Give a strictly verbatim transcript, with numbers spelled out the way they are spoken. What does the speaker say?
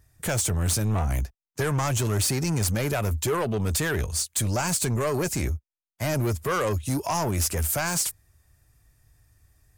customers in mind. Their modular seating is made out of durable materials to last and grow with you. And with Burrow, you always get fast,